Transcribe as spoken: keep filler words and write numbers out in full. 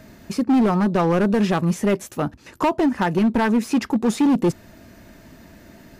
милиона долара държавни средства. Копенхаген прави всичко по силите